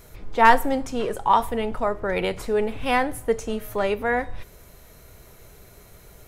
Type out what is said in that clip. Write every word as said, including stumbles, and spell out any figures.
Jasmine tea is often incorporated to enhance the tea flavor.